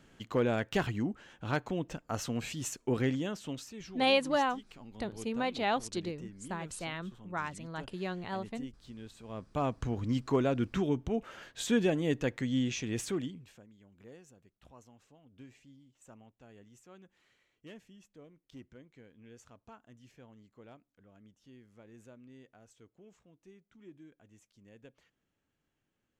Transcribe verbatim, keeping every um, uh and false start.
Nicolas Cariou raconte à son fils Aurélien son séjour May as well. Don't see much else to do, sighed Sam, rising like a young elephant. L'été qui ne sera pas pour Nicolas de tout repos. Ce dernier est accueilli chez les Soli, une famille anglaise avec trois enfants, deux filles, Samantha et Alison, et un fils, Tom, qui est punk, ne laissera pas indifférent Nicolas. Leur amitié va les amener à se confronter tous les deux à des skinheads.